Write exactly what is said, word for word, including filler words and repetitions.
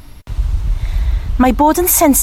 Mae bod yn sensitif